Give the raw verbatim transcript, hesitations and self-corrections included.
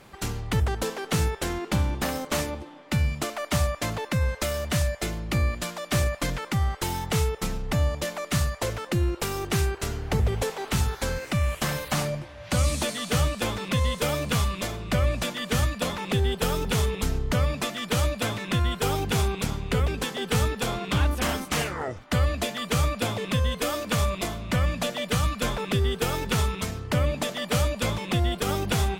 dum dum,